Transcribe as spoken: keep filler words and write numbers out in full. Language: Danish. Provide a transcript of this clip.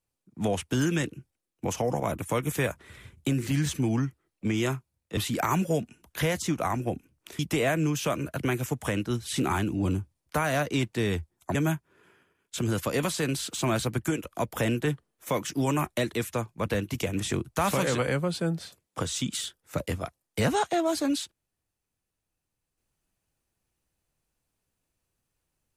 vores bedemænd, vores hårdarbejdende folkefærd, en lille smule mere, jeg vil sige, armrum, kreativt armrum. Det er nu sådan, at man kan få printet sin egen urne. Der er et øh, firma, som hedder Foreversense, som er altså begyndt at printe folks urner alt efter, hvordan de gerne vil se ud. Der er Forever for eksempel, Eversense? Præcis. Forever Ever Eversense.